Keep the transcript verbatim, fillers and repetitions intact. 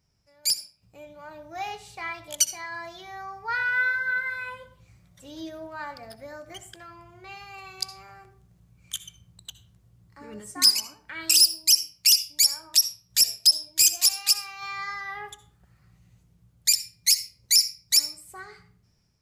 And I wish I can tell you why. Do you want to build a snowman? You want to see more? I know in there. Elsa?